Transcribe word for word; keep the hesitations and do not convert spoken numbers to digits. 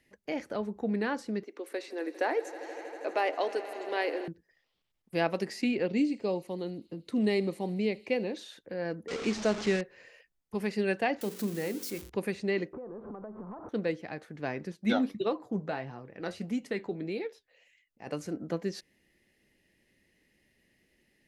Echt over combinatie met die professionaliteit. Waarbij altijd volgens mij een, ja, wat ik zie, een risico van een, een toenemen van meer kennis, uh, is dat je professionaliteit wel toeneemt, je professionele kennis, maar dat je hart er een beetje uit verdwijnt. Dus die ja. moet je er ook goed bij houden. En als je die twee combineert, ja, dat is een, dat is